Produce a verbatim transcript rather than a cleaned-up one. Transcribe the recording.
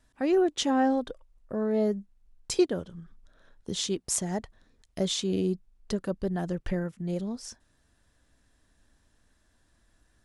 "Are you a child or a teetotum?" the sheep said, as she took up another pair of needles.